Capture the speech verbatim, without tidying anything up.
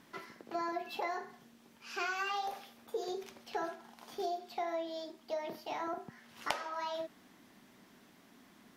Virtual Hi Teacher Teacher Yourself How I